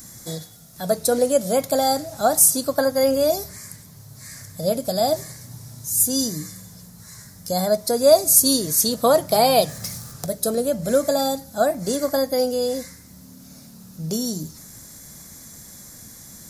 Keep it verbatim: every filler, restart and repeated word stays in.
अब बच्चों हम लेंगे रेड कलर और सी को कलर करेंगे। रेड कलर सी, क्या है बच्चों ये? सी, सी फॉर कैट। बच्चों हम लेंगे ब्लू कलर और डी को कलर करेंगे। डी,